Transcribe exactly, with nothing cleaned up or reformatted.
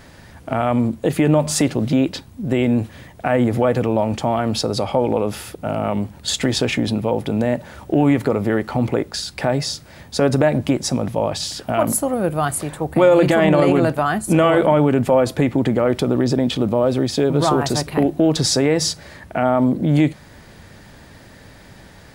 Um, if you're not settled yet, then A, you've waited a long time, so there's a whole lot of um, stress issues involved in that, or you've got a very complex case. So it's about get some advice. Um, what sort of advice are you talking? Well, are you again, talking legal I would advice. No, or? I would advise people to go to the Residential Advisory Service right, or to okay. or, or to C S. Um, you.